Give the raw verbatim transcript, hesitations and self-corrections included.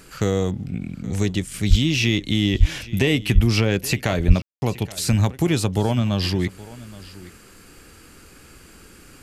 видів їжі, і деякі дуже цікаві. Наприклад, тут в Сингапурі заборонена жуйка.